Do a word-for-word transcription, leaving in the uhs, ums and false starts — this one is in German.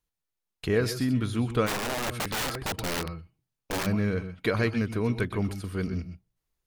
Kerstin besucht ein Verkehrsportal, um eine geeignete Unterkunft zu finden.